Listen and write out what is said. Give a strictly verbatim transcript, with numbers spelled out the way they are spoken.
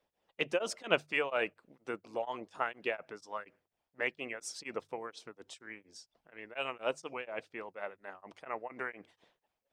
It does kind of feel like the long time gap is like making us see the forest for the trees. I mean, I don't know. That's the way I feel about it now. I'm kind of wondering